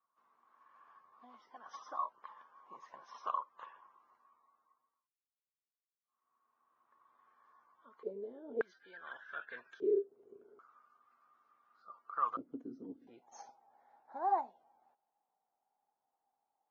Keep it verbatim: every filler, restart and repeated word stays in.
And he's gonna sulk. He's gonna sulk. Okay, now he's being all fucking cute. So curled up with his little feet. Hi.